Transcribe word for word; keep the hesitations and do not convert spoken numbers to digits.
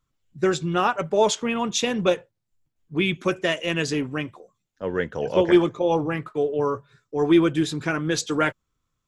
there's not a ball screen on chin, but we put that in as a wrinkle. A wrinkle. That's okay. What we would call a wrinkle, or or we would do some kind of misdirect